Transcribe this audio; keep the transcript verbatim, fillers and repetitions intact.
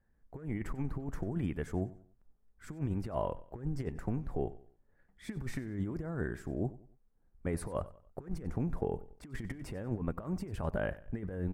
关于冲突处理的书，书名叫《关键冲突》，是不是有点耳熟？没错，关键冲突就是之前我们刚介绍的那本